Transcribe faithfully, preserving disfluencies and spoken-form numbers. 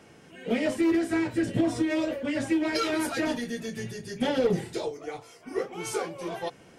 When you see this artist push you, when you see white girl, move. Representing for